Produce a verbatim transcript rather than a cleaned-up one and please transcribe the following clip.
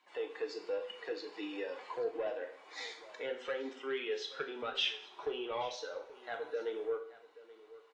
thing because of the because of the uh, cold weather. And frame three is pretty much clean also. Haven't done any work